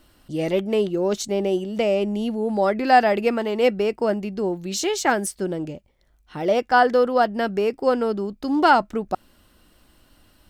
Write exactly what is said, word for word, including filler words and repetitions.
ಎರಡ್ನೇ ಯೋಚ್ನೆನೇ ಇಲ್ದೇ ನೀವು ಮಾಡ್ಯುಲರ್ ಅಡ್ಗೆಮನೆನೇ ಬೇಕು ಅಂದಿದ್ದು ವಿಶೇಷ ಅನ್ಸ್ತು ನಂಗೆ. ಹಳೇ ಕಾಲ್ದೋರು ಅದ್ನ ಬೇಕು ಅನ್ನೋದು ತುಂಬಾ ಅಪ್ರೂಪ.